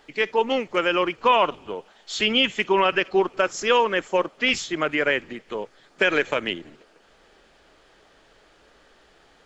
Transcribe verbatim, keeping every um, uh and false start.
che comunque, ve lo ricordo, significa una decurtazione fortissima di reddito per le famiglie.